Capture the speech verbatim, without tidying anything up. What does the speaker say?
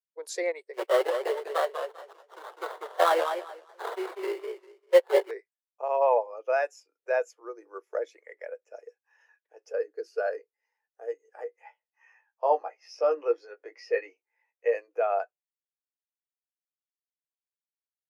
Wouldn't say anything about it. Oh, that's that's really refreshing, I gotta tell you. I tell you, because I, I, I, oh, my son lives in a big city, and uh,